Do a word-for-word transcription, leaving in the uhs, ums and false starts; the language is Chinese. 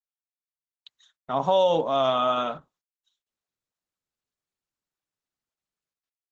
然后呃。